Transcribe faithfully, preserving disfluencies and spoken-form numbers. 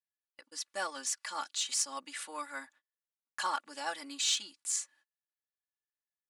It was Bella's cot she saw before her, a cot without any sheets.